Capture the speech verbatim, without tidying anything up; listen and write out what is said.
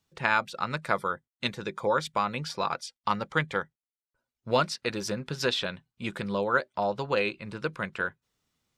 tabs on the cover into the corresponding slots on the printer. Once it is in position, you can lower it all the way into the printer